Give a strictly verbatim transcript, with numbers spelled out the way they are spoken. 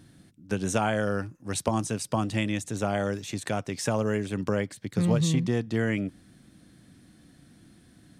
the desire, responsive, spontaneous desire, that she's got the accelerators and brakes, because mm-hmm. what she did during